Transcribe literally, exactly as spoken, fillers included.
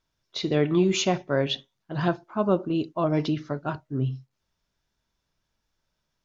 to their new shepherd and have probably already forgotten me.